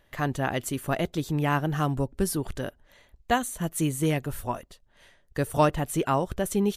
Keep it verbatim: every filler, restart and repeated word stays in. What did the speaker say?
kannte, als sie vor etlichen Jahren Hamburg besuchte. Das hat sie sehr gefreut. Gefreut hat sie auch, dass sie nicht